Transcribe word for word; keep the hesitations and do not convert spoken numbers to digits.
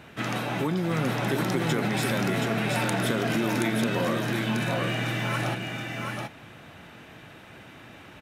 When you want to take a picture of me standing inside a building or